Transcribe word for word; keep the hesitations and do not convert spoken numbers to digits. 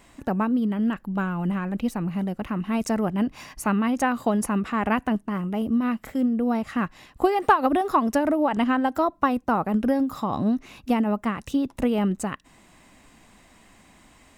แต่ว่ามีน้ำหนักเบานะคะและที่สำคัญเลยก็ทำให้จรวดนั้นสามารถที่จะขนสัมภาระต่างๆได้มากขึ้นด้วยค่ะคุยกันต่อกับเรื่องของจรวดนะคะแล้วก็ไปต่อกันเรื่องของยานอวกาศที่เตรียมจะ